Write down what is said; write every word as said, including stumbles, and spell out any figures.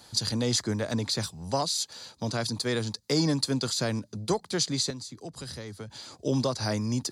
zijn geneeskunde. En ik zeg was, want hij heeft in tweeduizend eenentwintig zijn dokterslicentie opgegeven omdat hij niet